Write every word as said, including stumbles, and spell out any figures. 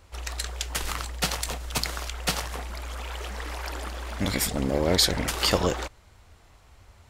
I'm looking for the Moax, so I'm gonna kill it.